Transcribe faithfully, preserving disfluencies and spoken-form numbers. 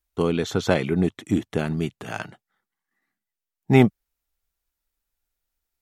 toillessa säilynyt yhtään mitään. Niin